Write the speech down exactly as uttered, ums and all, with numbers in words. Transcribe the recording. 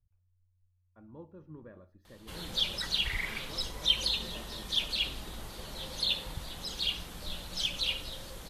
En moltes novel·les i sèries...